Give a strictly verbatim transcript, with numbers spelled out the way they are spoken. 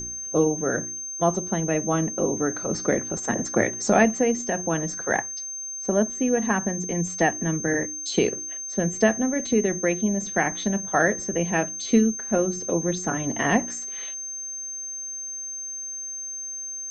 over multiplying by one over cos squared plus sine squared. So I'd say step one is correct. So let's see what happens in step number two. So in step number two, they're breaking this fraction apart. So they have two cos over sine x.